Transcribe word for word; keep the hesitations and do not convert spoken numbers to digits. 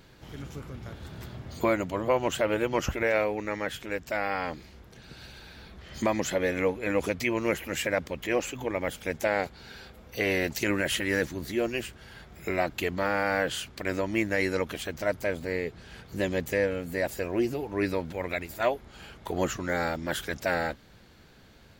¿Qué nos puedes contar? Bueno, pues vamos a ver, hemos creado una mascleta. Vamos a ver, el, el objetivo nuestro es ser apoteósico. La mascleta eh, tiene una serie de funciones. La que más predomina y de lo que se trata es de, de meter, de hacer ruido, ruido organizado, como es una mascleta